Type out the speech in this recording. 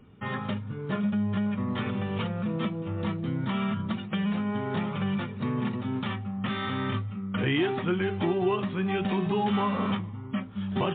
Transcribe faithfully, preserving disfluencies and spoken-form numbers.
Если у вас нету дома